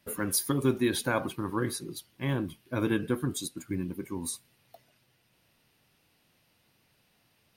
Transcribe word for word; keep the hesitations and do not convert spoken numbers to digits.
difference furthered the establishment of races, and evident differences between individuals.